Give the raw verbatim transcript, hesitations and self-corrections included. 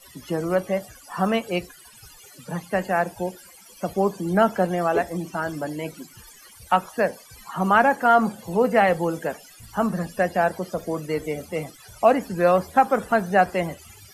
जरूरत है हमें एक भ्रष्टाचार को सपोर्ट न करने वाला इंसान बनने की। अक्सर हमारा काम हो जाए बोलकर हम भ्रष्टाचार को सपोर्ट देते रहते हैं और इस व्यवस्था पर फंस जाते हैं